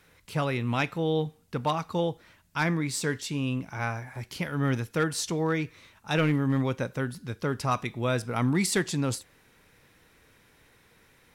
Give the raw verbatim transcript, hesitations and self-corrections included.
Kelly and Michael debacle. I'm researching, uh, I can't remember the third story. I don't even remember what that third the third topic was, but I'm researching those